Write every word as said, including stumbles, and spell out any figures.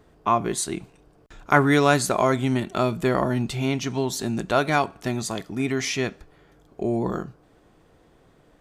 obviously. I realize the argument of there are intangibles in the dugout, things like leadership or